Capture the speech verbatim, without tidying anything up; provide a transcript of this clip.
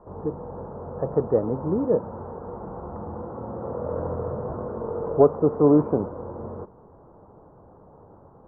academic leaders. What's the solution?